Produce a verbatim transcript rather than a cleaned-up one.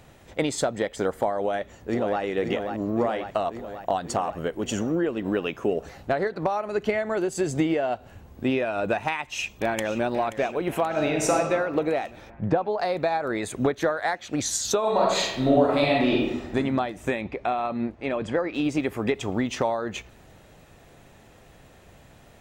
any subjects that are far away, it's going to allow you to get right up on top of it, which is really, really cool. Now here at the bottom of the camera, this is the uh, the uh, the hatch down here. Let me unlock that. What you find on the inside there, look at that. Double A batteries, which are actually so much more handy than you might think. Um, you know, it's very easy to forget to recharge